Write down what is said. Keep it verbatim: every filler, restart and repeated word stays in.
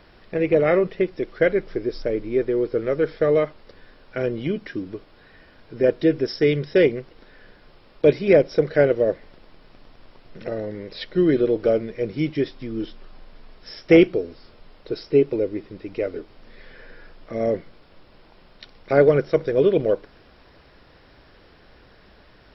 And again, I don't take the credit for this idea. There was another fella on YouTube that did the same thing, but he had some kind of a um, screwy little gun, and he just used staples to staple everything together. Uh, I wanted something a little more